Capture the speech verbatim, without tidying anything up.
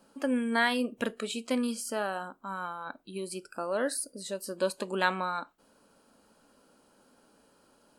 Най-предпочитани са uh, Use It Colors, защото са доста голяма